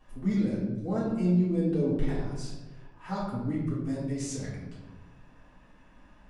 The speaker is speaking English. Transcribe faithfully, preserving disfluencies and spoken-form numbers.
We let one innuendo pass. How can we prevent a second?